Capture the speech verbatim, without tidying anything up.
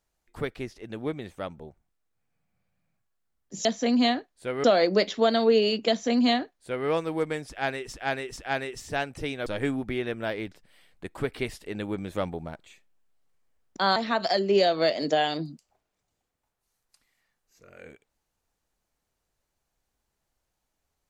quickest in the women's rumble. Guessing here. So sorry, which one are we guessing here? So we're on the women's, and it's and it's and it's Santino. So who will be eliminated the quickest in the women's rumble match? I have Aaliyah written down. So